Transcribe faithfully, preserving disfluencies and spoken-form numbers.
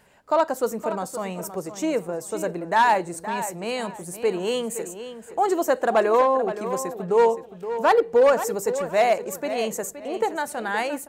Coloca suas informações positivas, suas habilidades, conhecimentos, experiências, onde você trabalhou, o que você estudou. Vale pôr, se você tiver, experiências internacionais